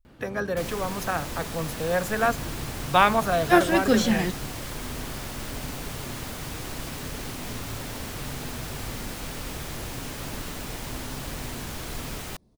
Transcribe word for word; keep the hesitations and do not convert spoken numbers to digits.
tenga el derecho, vamos a, a concedérselas. Vamos a dejar guardia.